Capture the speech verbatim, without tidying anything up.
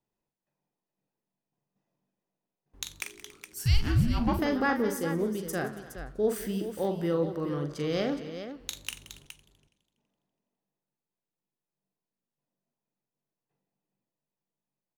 Wọ́n fẹ́ gbádùn semovita kó fi ọbẹ̀ ọ̀gbọ̀nọ̀ jẹ.